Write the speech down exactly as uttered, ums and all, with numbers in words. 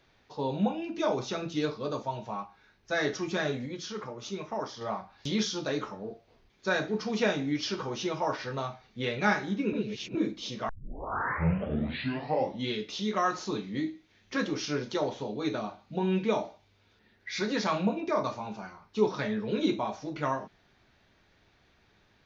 和蒙调相结合的方法，在出现语齿口信号时啊，及时逮口；在不出现语齿口信号时呢，也按一定的频率提杆，口信号也提杆次语，这就是叫所谓的蒙调。实际上蒙调的方法呀，就很容易把浮漂